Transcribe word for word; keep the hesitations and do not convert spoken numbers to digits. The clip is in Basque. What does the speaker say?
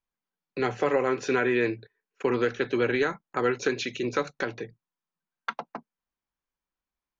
Nafarroa lantzen ari den foru dekretu berria abeltzain txikientzat kalte.